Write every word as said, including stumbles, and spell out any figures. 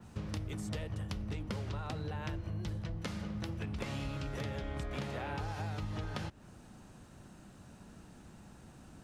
Instead, they roam our land. The need